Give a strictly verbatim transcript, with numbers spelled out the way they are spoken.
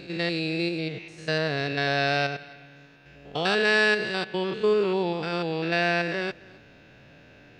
إليه إحسانا ولا تقتلوا أولادكم